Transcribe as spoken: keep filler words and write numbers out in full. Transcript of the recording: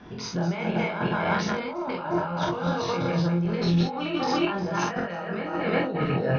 L'Amèrica i l'Oest té bases. Les coses fetes amb diners públics han de ser realment públiques.